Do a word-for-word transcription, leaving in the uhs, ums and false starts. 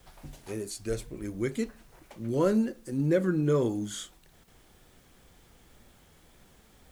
and it's desperately wicked. One never knows